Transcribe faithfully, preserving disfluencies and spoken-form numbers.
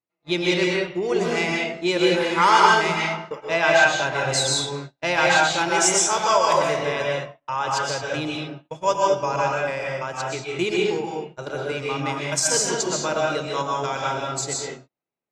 ये मेरे फूल हैं, ये रेहान हैं। तो ऐ आशिकाने रसूल, ऐ आशिकाने सहाबा व अहले बैत, आज का दिन बहुत मुबारक है। आज के दिन को हज़रत इमाम हसन मुज्तबा रज़ियल्लाहु ताला अन्हु से